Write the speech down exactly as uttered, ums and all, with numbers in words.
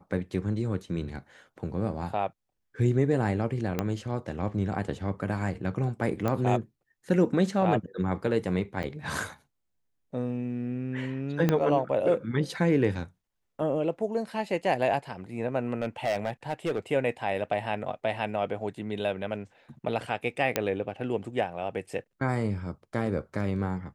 ไปเจอเพื่อนที่โฮจิมินห์ครับผมก็แบบว่าครับเฮ้ยไม่เป็นไรรอบที่แล้วเราไม่ชอบแต่รอบนี้เราอาจจะชอบก็ได้แล้วก็ลองไปอีกรอบนึงครับสรุปไม่ชอบเหมือนเดิมครับครับก็เลยจะไม่ไปอีกแล้ว อืมใช่ครับมันก็ลองไปเออไม่ใช่เลยครับเออเออแล้วพวกเรื่องค่าใช้จ่ายอะไรอาถามจริงๆแล้วมันมันมันแพงไหมถ้าเทียบกับเที่ยวในไทยแล้วไปฮานอยไปฮานอยไปโฮจิมินห์อะไรแบบเนี้ยมันมันราคาใกล้ๆกันเลยหรือเปล่าถ้ารวมทุกอย่างแล้วอะเบ็ดเสร็จใกล้ครับใกล้แบบใกล้มากครับ